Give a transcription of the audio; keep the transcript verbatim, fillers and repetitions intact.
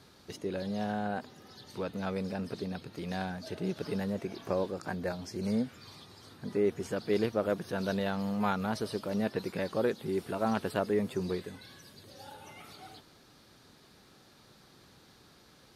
istilahnya buat ngawinkan betina-betina. Jadi betinanya dibawa ke kandang sini, nanti bisa pilih pakai pejantan yang mana sesukanya. Ada tiga ekor, di belakang ada satu yang jumbo itu.